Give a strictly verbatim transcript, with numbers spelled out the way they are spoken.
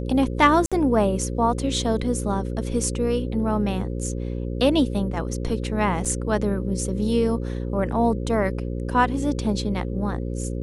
In a thousand ways, Walter showed his love of history and romance. Anything that was picturesque, whether it was a view or an old dirk, caught his attention at once.